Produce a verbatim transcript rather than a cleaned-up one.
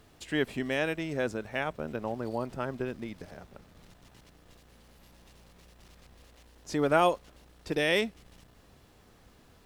History of humanity, has it happened, and only one time did it need to happen. See, without today,